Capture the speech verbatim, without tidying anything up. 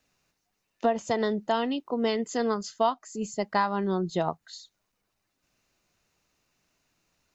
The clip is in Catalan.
Per Sant Antoni comencen els focs i s'acaben els jocs.